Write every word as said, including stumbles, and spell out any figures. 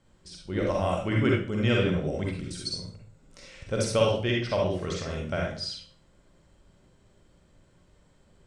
We got the hard, we were, we're nearly number one, we could beat Switzerland. That spelled big trouble for Australian banks.